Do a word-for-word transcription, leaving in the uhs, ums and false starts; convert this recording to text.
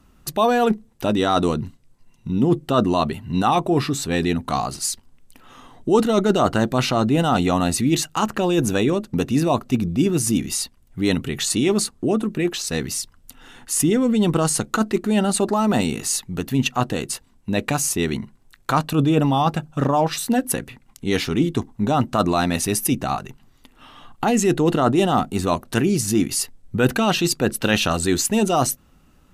Pavēli, tad jādod. Nu tad labi, nākošu svētdienu kāzas. Otrā gadā tai pašā dienā jaunais vīrs atkal iet zvejot, bet izvelk tik divas zivis. Vienu priekš sievas, otru priekš sevis. Sieva viņam prasa, kad tik vien esot laimējies, bet viņš atteica, nekas sieviņ, katru dienu māte raušus necepi, iešu rītu, gan tad laimēsies citādi. Aiziet otrā dienā, izvelk trīs zivis, bet kā šis pēc trešās zivs sniedzās,